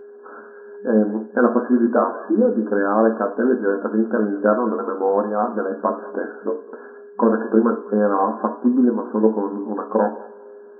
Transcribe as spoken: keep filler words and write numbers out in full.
Eh, è la possibilità sia di creare cartelle direttamente all'interno della memoria dell'iPad stesso, cosa che prima era fattibile ma solo con una Chrome,